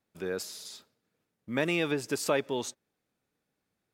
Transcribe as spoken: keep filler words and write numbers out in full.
this, many of his disciples